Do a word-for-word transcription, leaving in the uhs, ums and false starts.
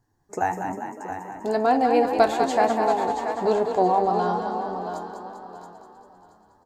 Для мене він в першу чергу дуже поламана